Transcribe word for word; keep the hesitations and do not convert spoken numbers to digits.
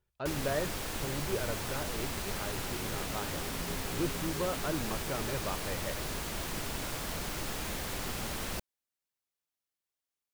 Al Lith سعودی عرب کا ایک رہائشی علاقہ ہے جو صوبہ المکہ میں واقع ہے۔